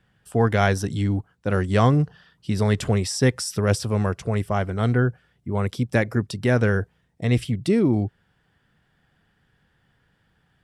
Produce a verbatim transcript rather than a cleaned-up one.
four guys that you that are young. He's only twenty-six. The rest of them are twenty-five and under. You want to keep that group together. And if you do,